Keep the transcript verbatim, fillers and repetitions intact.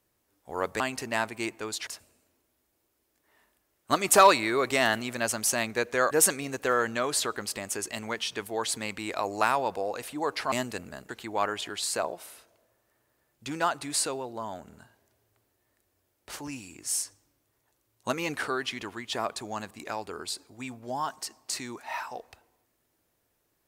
or obeying to navigate those truths. Let me tell you, again, even as I'm saying, that there doesn't mean that there are no circumstances in which divorce may be allowable. If you are trying abandonment, tricky waters yourself, do not do so alone. Please, let me encourage you to reach out to one of the elders. We want to help.